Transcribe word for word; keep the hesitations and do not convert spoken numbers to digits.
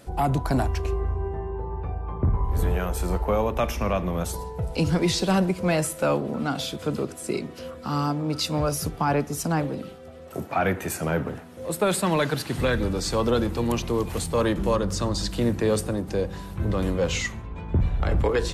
Adu Kanački. Izvinjavam se, za koje je ovo tačno radno mesto? Ima više radnih mesta u našoj produkciji, a mi ćemo vas upariti sa najboljim. Upariti sa najboljim? Ostaje samo lekarski pregled da se odradi, to možete u ovoj prostoriji pored, samo se skinite i ostanite u donjem vešu. Aj, poveći.